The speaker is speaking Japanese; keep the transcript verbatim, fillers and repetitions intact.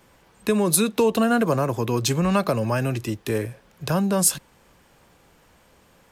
でもずっと大人になればなるほど自分の中のマイノリティってだんだん